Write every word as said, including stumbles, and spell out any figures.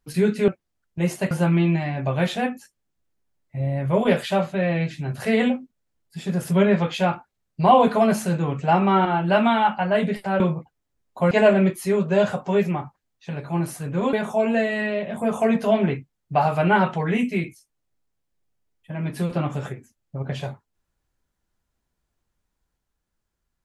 יוטיוב להסתכל זמין ברשת, ואורי, עכשיו שנתחיל, זה שתסביר לי בבקשה, מהו עקרון השרידות? למה, למה עליי בכלל הוא קולקל על המציאות דרך הפריזמה של עקרון השרידות? יכול, איך הוא יכול לתרום לי בהבנה הפוליטית של המציאות הנוכחית? בבקשה.